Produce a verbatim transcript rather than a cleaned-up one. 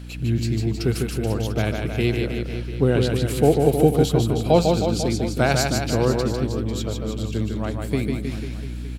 community will drift towards bad behaviour. Whereas if you fo- focus on the positives, the vast majority of people in New South Wales are doing the right thing.